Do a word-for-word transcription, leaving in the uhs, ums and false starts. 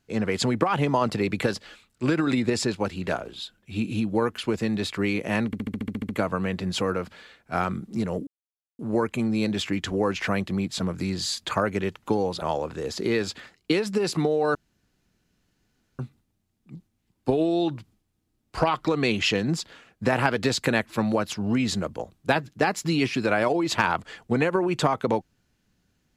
innovates. And we brought him on today because literally this is what he does. He he works with industry and government in sort of, um, you know, working the industry towards trying to meet some of these targeted goals. All of this is, is this more bold proclamations that have a disconnect from what's reasonable? That that's the issue that I always have whenever we talk about